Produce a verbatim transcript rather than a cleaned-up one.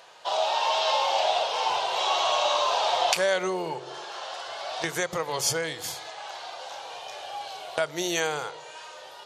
Quero dizer para vocês da minha